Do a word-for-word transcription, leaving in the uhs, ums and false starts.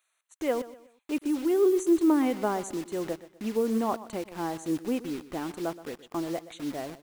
Still, if you will listen to my advice, Matilda, you will not take Hyacinth with you down to Luffbridge on election day.